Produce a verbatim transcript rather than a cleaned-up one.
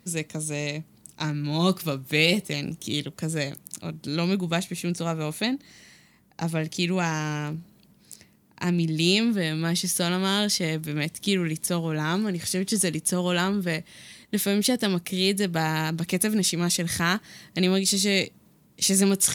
זה כזה עמוק בבטן, כאילו כזה, עוד לא מגובש בשום צורה ואופן, אבל כאילו ה... המילים ומה שסול אמר, שבאמת כאילו ליצור עולם, אני חושבת שזה ליצור עולם, ולפעמים שאתה מקריא את זה בקצב נשימה שלך, אני מרגישה ש... שזה מצחיק.